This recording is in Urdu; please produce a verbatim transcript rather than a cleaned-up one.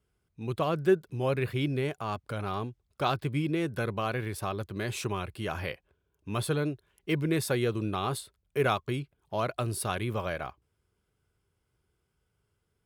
متعدد مؤرخین نے آپ کا نام کاتبینِ دربارِ رسالت میں شمار کیا ہے، مثلاً ابنِ سیّد الناس، عراقی اور انصاری وغیرہ۔